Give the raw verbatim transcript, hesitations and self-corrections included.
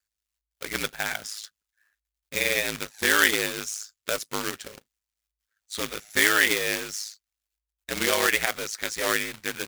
like in the past. And the theory is, that's Boruto. So the theory is, and we already have this because he already did the